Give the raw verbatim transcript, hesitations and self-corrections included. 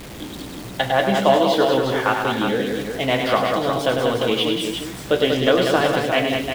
I've had these follows for over half a year, and I've dropped them on several occasions, but there's no signs of any